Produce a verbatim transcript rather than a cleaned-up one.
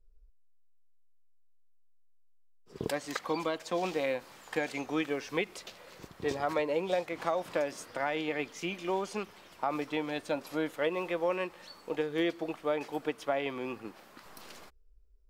Das ist Combat-Zone, der gehört in Guido Schmidt. Den haben wir in England gekauft als dreijährig sieglosen, haben mit dem jetzt an zwölf Rennen gewonnen und der Höhepunkt war in Gruppe zwei in München.